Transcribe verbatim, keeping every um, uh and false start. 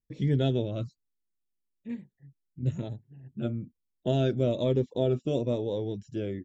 Picking another one. Nah. Um, I well, I'd have I'd have thought about what I want to do